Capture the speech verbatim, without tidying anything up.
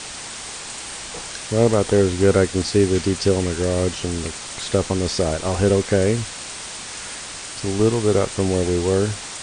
Right about there is good. I can see the detail in the garage and the stuff on the side. I'll hit OK. It's a little bit up from where we were.